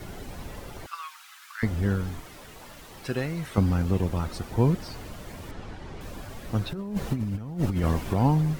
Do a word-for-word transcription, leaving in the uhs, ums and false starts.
Greg here. Today, from my little box of quotes, until we know we are wrong,